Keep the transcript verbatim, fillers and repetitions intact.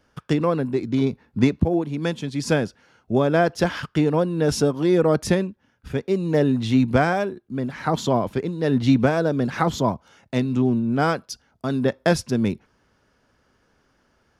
تحقرن, the, the, the poet he mentions, he says, وَلَا تَحْقِرَنَّ صَغِيرَةً فَإِنَّ الْجِبَالَ مِنْ حَصَى فَإِنَّ الْجِبَالَ مِنْ حَصَى. And do not underestimate